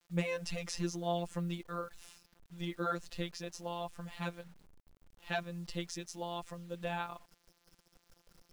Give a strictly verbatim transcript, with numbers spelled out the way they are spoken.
Man takes his law from the earth. The earth takes its law from heaven. Heaven takes its law from the Tao.